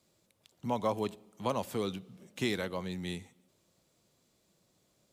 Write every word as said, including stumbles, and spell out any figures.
maga, hogy van a föld kéreg, amin mi